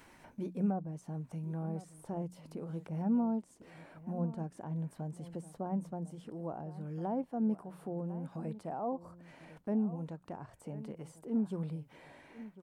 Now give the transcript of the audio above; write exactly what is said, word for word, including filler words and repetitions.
Wie immer bei Something Neues, Zeit die Ulrike Helmholtz, montags einundzwanzig bis zweiundzwanzig Uhr, also live am Mikrofon, heute auch, wenn Montag der achtzehnte ist im Juli.